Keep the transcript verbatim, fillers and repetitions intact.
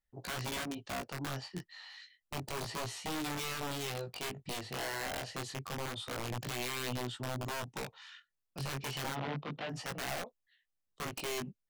casi la mitad o más. Entonces sí me da miedo que empiece a hacerse como solo entre ellos un grupo, o sea, que sea un grupo tan cerrado, porque